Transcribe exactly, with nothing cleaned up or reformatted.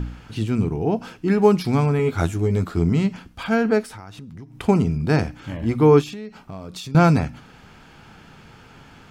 기준으로 일본 중앙은행이 가지고 있는 금이 팔백사십육 톤인데 네. 이것이 어, 지난해